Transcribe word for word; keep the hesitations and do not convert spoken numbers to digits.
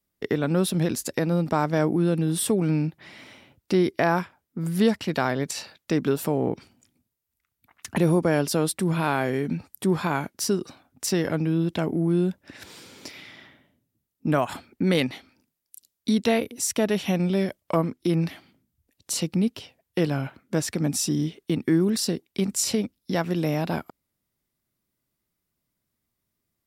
eller noget som helst andet end bare at være ude og nyde solen. Det er virkelig dejligt, det er blevet forår. Og det håber jeg altså også, du har, øh, du har tid til at nyde derude. Nå, men i dag skal det handle om en teknik, eller hvad skal man sige, en øvelse, en ting, jeg vil lære dig